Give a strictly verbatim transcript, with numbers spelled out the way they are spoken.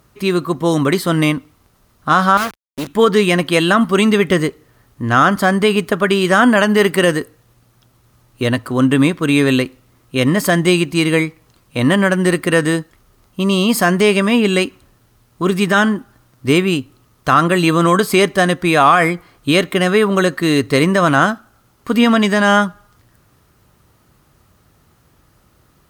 தீவுக்கு போகும்படி சொன்னேன். ஆஹா, இப்போது எனக்கு எல்லாம் புரிந்துவிட்டது. நான் சந்தேகித்தபடி தான் நடந்திருக்கிறது. எனக்கு ஒன்றுமே புரியவில்லை. என்ன சந்தேகித்தீர்கள்? என்ன நடந்திருக்கிறது? இனி சந்தேகமே இல்லை, உறுதிதான். தேவி, தாங்கள் இவனோடு சேர்த்து அனுப்பிய ஆள் ஏற்கனவே உங்களுக்கு தெரிந்தவனா, புதிய மனிதனா?